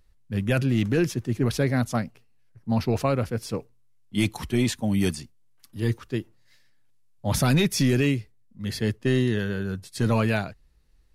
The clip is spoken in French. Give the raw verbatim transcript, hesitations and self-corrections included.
Mais regarde les billes, c'est écrit cinquante-cinq. Mon chauffeur a fait ça. Il a écouté ce qu'on lui a dit. Il a écouté. On s'en est tiré, mais c'était euh, du tiraillage.